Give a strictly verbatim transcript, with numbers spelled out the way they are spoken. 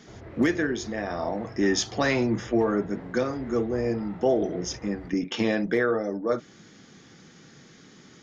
Withers now is playing for the Gungahlin Bulls in the Canberra Rugby